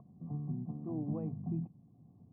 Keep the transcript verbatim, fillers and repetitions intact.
Do away, speak.